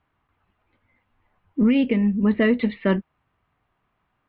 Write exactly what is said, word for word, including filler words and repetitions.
Regan was out of surgery.